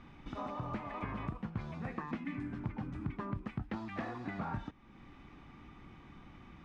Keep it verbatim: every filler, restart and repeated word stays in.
next to you.